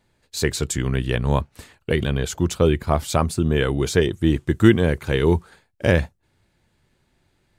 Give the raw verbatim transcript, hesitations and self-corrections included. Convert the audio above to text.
seksogtyvende januar. Reglerne skulle træde i kraft samtidig med, at U S A vil begynde at kræve, at